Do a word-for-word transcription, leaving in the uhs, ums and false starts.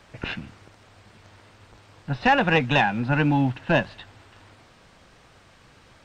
Action. The salivary glands are removed first.